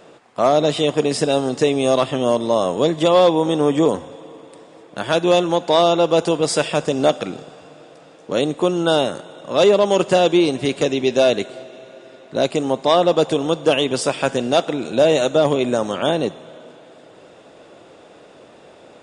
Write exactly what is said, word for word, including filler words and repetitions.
قال شيخ الإسلام ابن تيمية رحمه الله: والجواب من وجوه، أحدها المطالبة بصحة النقل، وإن كنا غير مرتابين في كذب ذلك، لكن مطالبة المدعي بصحة النقل لا يأباه إلا معاند.